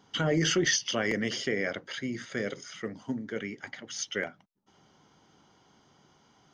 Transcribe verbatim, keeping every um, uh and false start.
Rhai rhwystrau yn eu lle ar y prif ffyrdd rhwng Hwngari ac Awstria.